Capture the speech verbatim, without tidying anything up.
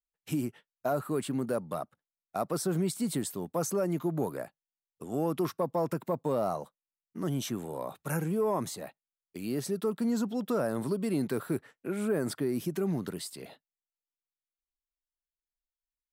И охоч ему до баб. А по совместительству посланнику Бога. Вот уж попал так попал. Но ничего, прорвемся. Если только не заплутаем в лабиринтах женской хитромудрости.